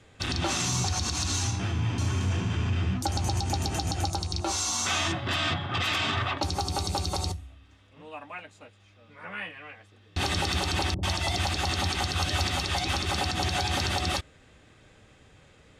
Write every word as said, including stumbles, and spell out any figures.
Ну нормально, кстати. Нормально, нормально.